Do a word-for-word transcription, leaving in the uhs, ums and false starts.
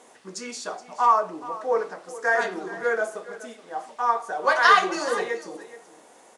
My G-Shock, my Ardu, my Polo Top, my Sky Blue, my girl that's so petite, me have to ask her, what I do? Say it too.